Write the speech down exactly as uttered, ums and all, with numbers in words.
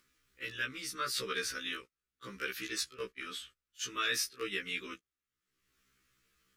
En la misma sobresalió, con perfiles propios, su maestro y amigo